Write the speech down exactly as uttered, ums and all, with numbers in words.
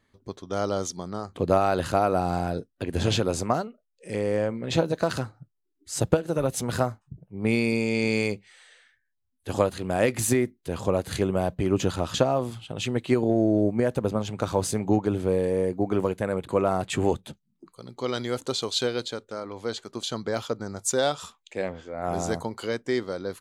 פה תודה על ההזמנה. תודה לך על ההקדשה של הזמן. אני אשאל את זה ככה, ספר קצת על עצמך, מי... אתה יכול להתחיל מהאקזיט, אתה יכול להתחיל מהפעילות שלך עכשיו, שאנשים יכירו מי אתה בזמן שהם ככה עושים גוגל, וגוגל כבר ייתן להם את כל התשובות. קודם כל אני אוהב את השרשרת שאתה לובש, כתוב שם ביחד ננצח. כן. וזה קונקרטי, והלב